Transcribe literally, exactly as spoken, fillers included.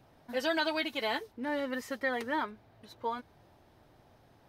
Is there another way to get in? No, you have to sit there like them. Just pull in.